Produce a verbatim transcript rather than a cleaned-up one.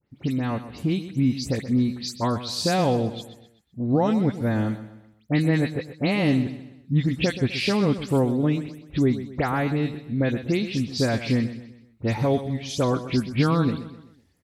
we can now take these techniques ourselves, run with them, and then at the end, you can check the show notes for a link to a guided meditation session to help you start your journey.